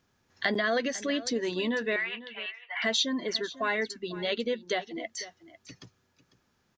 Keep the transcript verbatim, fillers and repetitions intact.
Analogously to the univariate case, the Hessian is required to be negative definite.